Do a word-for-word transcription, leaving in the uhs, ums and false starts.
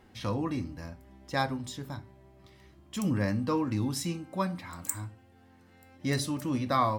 首领的家中吃饭，众人都留心观察他。耶稣注意到